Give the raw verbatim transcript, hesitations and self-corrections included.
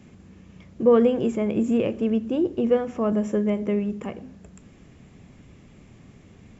bowling is an easy activity even for the sedentary type